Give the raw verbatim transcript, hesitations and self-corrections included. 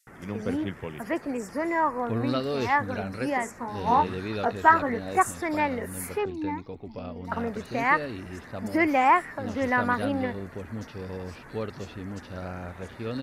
Tiene un perfil político. Avec les honneurs Por un lado es un gran reto, eh, debido a que es la primera vez en España donde un perfil técnico ocupa una presidencia y estamos, de l'air, de la marine, pues muchos puertos y muchas regiones.